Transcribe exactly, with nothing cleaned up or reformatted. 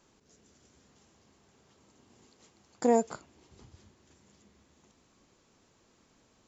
крег